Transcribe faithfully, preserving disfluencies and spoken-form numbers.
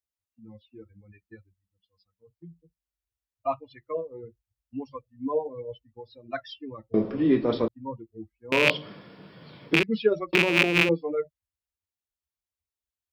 financière et monétaire de mille neuf cent cinquante-huit. Par conséquent, euh, mon sentiment euh, en ce qui concerne l'action accomplie est un sentiment de confiance. Et aussi un sentiment de confiance dans la